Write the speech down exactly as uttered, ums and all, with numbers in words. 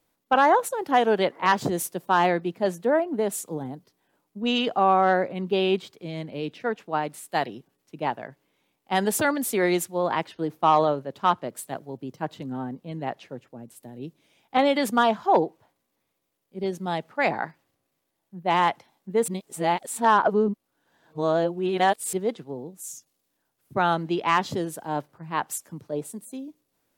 But I also entitled it Ashes to Fire because during this Lent, we are engaged in a church-wide study together. And the sermon series will actually follow the topics that we'll be touching on in that church-wide study. And it is my hope, it is my prayer, that this we as individuals from the ashes of perhaps complacency